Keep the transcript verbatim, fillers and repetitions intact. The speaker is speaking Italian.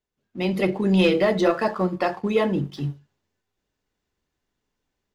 Mentre Kunieda gioca con Takuya Miki.